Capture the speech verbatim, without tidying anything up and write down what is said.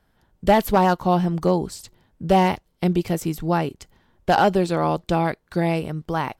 That's why I'll call him Ghost. That, and because he's white. The others are all dark, gray, and black.